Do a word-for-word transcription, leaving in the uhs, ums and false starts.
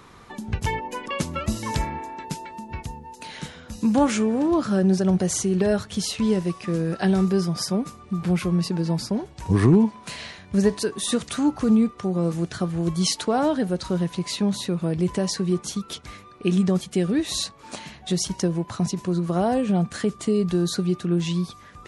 Bonjour, nous allons passer l'heure qui suit avec euh, Alain Besançon. Bonjour Monsieur Besançon. Bonjour. Vous êtes surtout connu pour euh, vos travaux d'histoire et votre réflexion sur euh, l'État soviétique et l'identité russe. Je cite vos principaux ouvrages, un traité de soviétologie